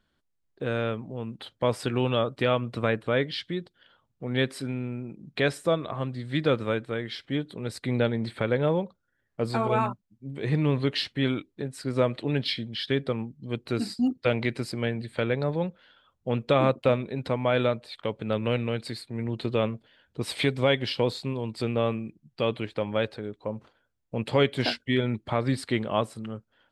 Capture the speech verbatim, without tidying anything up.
ähm, und Barcelona, die haben drei drei gespielt. Und jetzt in gestern haben die wieder drei drei gespielt und es ging dann in die Verlängerung. Also Oh wow. wenn Hin- und Rückspiel insgesamt unentschieden steht, dann wird es, Mhm. dann geht es immer in die Verlängerung. Und da hat dann Inter Mailand, ich glaube in der neunundneunzigsten Minute dann das vier drei geschossen und sind dann dadurch dann weitergekommen. Und heute spielen Paris gegen Arsenal.